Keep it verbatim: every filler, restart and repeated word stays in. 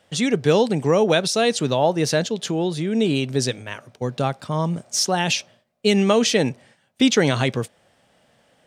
you to build and grow websites with all the essential tools you need. Visit mattreport.com slash InMotion, featuring a hyper